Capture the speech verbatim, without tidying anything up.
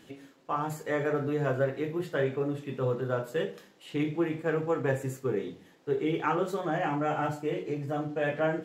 পাঁচ এগারো দুই হাজার একুশ তারিখে অনুষ্ঠিত হতে যাচ্ছে সেই পরীক্ষার উপর বেসিস করেই। তো এই আলোচনায় আমরা আজকে এক্সাম প্যাটার্ন